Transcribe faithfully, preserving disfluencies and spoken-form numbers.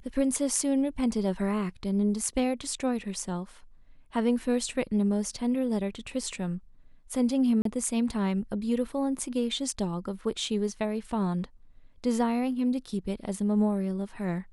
The princess soon repented of her act, and in despair destroyed herself, having first written a most tender letter to Tristram, sending him at the same time a beautiful and sagacious dog of which she was very fond, desiring him to keep it as a memorial of her.